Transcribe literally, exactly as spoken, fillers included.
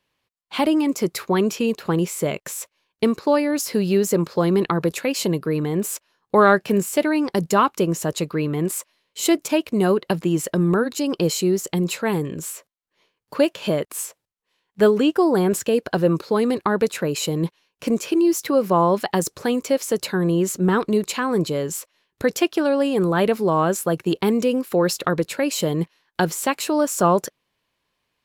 Heading into twenty twenty-six, employers who use employment arbitration agreements or are considering adopting such agreements should take note of these emerging issues and trends. Quick hits. The legal landscape of employment arbitration continues to evolve as plaintiffs' attorneys mount new challenges, particularly in light of laws like the Ending Forced Arbitration of Sexual Assault